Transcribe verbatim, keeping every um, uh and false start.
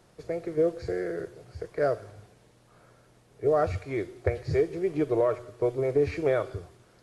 Você tem que ver o que você, você quer. Eu acho que tem que ser dividido, lógico, todo o investimento.